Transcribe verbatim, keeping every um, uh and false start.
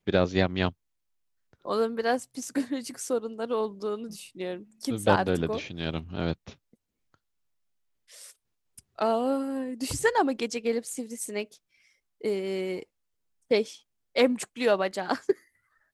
Biraz yamyam. Onun biraz psikolojik sorunları olduğunu düşünüyorum. Kimse Ben de artık öyle o. düşünüyorum. Evet. Ay, düşünsene ama gece gelip sivrisinek eee şey emcükliyor bacağı.